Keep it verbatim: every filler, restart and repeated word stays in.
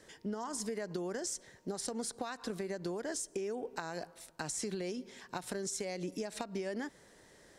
Nós, vereadoras, nós somos quatro vereadoras, eu, a, a Cirlei, a Franciele e a Fabiana.